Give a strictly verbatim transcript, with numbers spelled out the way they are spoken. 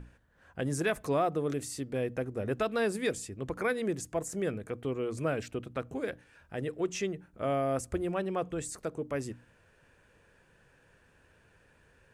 Они зря вкладывали в себя и так далее. Это одна из версий. Но, по крайней мере, спортсмены, которые знают, что это такое, они очень э, с пониманием относятся к такой позиции.